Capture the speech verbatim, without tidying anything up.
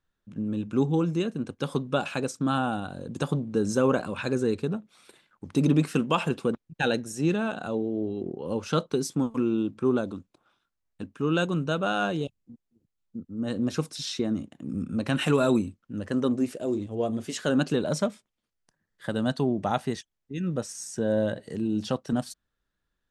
من البلو هول ديت انت بتاخد بقى حاجه اسمها، بتاخد زورق او حاجه زي كده، وبتجري بيك في البحر توديك على جزيره او او شط اسمه البلو لاجون. البلو لاجون ده بقى يعني ما ما شفتش يعني، مكان حلو قوي، المكان ده نظيف قوي، هو ما فيش خدمات للاسف، خدماته بعافيه شويتين بس، آه، الشط نفسه